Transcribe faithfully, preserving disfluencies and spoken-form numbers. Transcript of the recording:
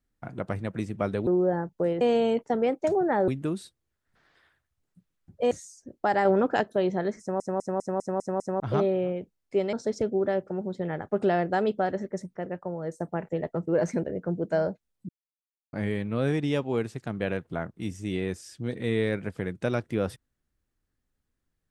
a la página principal de Windows. Duda, pues eh, también tengo una duda. Windows. Es para uno que actualizar el sistema, sistema, sistema, sistema, sistema, sistema, Ajá. eh, tiene, no estoy segura de cómo funcionará, porque la verdad mi padre es el que se encarga como de esta parte de la configuración de mi computador. Eh, no debería poderse cambiar el plan. Y si es eh, referente a la activación